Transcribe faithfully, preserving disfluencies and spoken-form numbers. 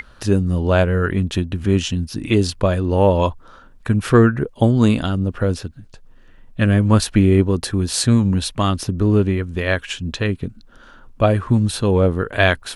in the ladder into divisions is by law conferred only on the president, and I must be able to assume responsibility of the action taken by whomsoever acts